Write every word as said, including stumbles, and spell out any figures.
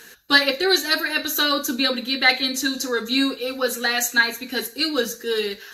But if there was ever an episode to be able to get back into, to review, it was last night's, because it was good.